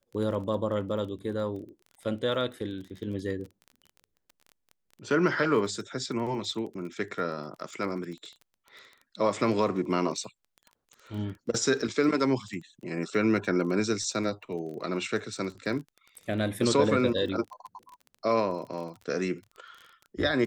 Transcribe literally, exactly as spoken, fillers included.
ويهرب بقى بره البلد وكده و... فانت ايه رايك في ال- في فيلم زي ده؟ فيلم حلو، بس تحس ان هو مسروق من فكرة افلام امريكي او افلام غربي بمعنى اصح. امم. بس الفيلم دمه خفيف، يعني الفيلم كان لما نزل سنة، وانا مش فاكر سنة كام. كان بس هو ألفين وثلاثة فيلم تقريبا. اه اه تقريبا. يعني